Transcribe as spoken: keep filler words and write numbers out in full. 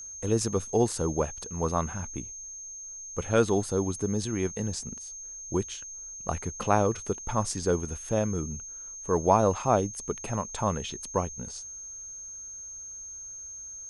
Elizabeth also wept and was unhappy, but hers also was the misery of innocence, which, like a cloud that passes over the fair moon, for a while hides but cannot tarnish its brightness.